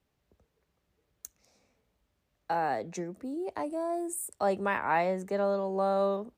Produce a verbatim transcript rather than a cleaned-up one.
uh, droopy, I guess. Like, my eyes get a little low.